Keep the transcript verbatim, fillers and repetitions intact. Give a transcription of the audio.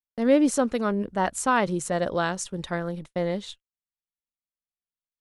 "There may be something on that side," he said at last, when Tarling had finished.